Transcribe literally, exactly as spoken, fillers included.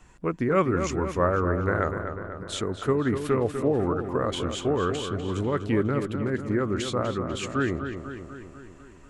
But the others were firing now, so Cody fell forward across his horse and was lucky enough to make the other side of the stream.